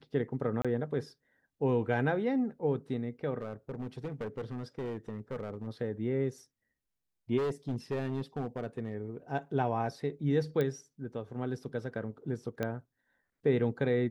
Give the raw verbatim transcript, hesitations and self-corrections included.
que quiere comprar una vivienda, pues o gana bien o tiene que ahorrar por mucho tiempo. Hay personas que tienen que ahorrar, no sé, diez diez quince años como para tener ah, la base y después, de todas formas, les toca sacar un, les toca pedir un crédito